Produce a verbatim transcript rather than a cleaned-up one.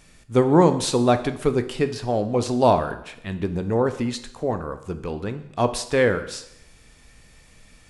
The room selected for the kids' home was large and in the northeast corner of the building, upstairs.